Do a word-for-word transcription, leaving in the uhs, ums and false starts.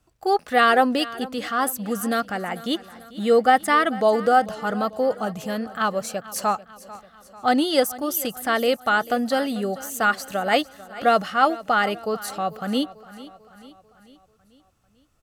को प्रारम्भिक इतिहास बुझ्नका लागि योगाचार बौद्ध धर्मको अध्ययन आवश्यक छ अनि यसको शिक्षाले पातञ्जल योगशास्त्रलाई प्रभाव पारेको छ भनी